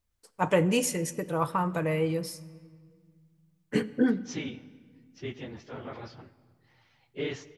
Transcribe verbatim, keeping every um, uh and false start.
aprendices que trabajaban para ellos. Sí, sí, tienes toda la razón. Es,